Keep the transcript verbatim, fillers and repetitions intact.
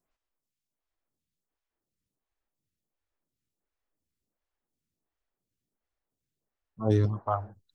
ايوه فاهم.